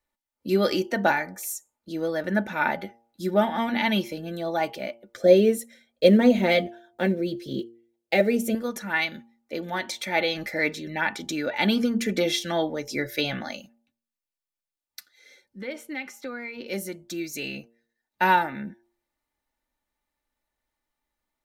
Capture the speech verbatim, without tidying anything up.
You will eat the bugs. You will live in the pod. You won't own anything and you'll like it. It plays in my head on repeat every single time they want to try to encourage you not to do anything traditional with your family. This next story is a doozy. Um,